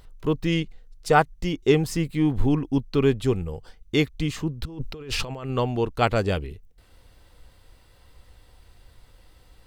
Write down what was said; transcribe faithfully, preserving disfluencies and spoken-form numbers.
প্রতি চারটি এমসিকিউ ভুল উত্তরের জন্য একটি শুদ্ধ উত্তরের সমান নম্বর কাটা যাবে